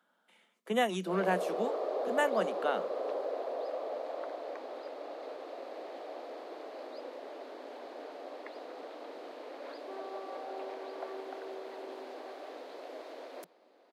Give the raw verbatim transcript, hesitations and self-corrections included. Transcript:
그냥 이 돈을 다 주고 끝난 거니까